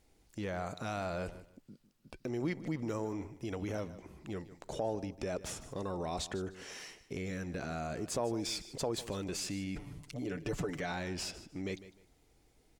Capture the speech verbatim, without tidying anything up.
Yeah. Uh, I mean, we, we've known, you know, we have, you know, quality depth on our roster, and uh, it's always, it's always fun to see, you know, different guys make